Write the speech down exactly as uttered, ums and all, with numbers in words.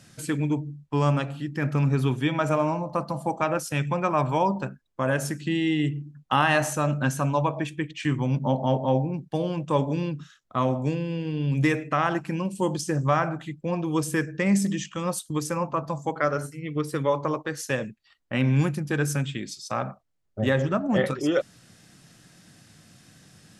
segundo plano aqui tentando resolver, mas ela não está tão focada assim. E quando ela volta, parece que há essa, essa nova perspectiva, um, algum ponto, algum, algum detalhe que não foi observado, que quando você tem esse descanso, que você não está tão focado assim, e você volta, ela percebe. É muito interessante isso, sabe? E ajuda muito. É, e